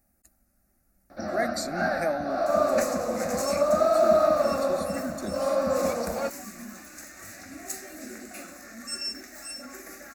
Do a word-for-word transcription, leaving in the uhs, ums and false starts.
Gregson held the rest of the match until his fingertips.